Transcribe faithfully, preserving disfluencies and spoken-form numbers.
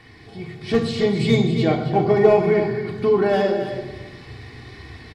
przedsięwzięciach pokojowych, które